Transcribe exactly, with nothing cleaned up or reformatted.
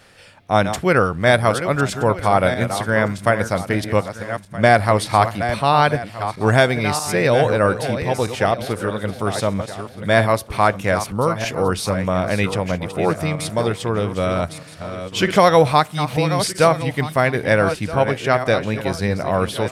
on Twitter, Madhouse underscore pod on Instagram. Find us on Facebook, Madhouse Hockey Pod. We're having a sale at our TeePublic shop, so if you're looking for some Madhouse podcast merch or some uh, N H L ninety-four themes, some other sort of uh, Chicago hockey themed stuff, you can find it at our TeePublic shop. That link is in our social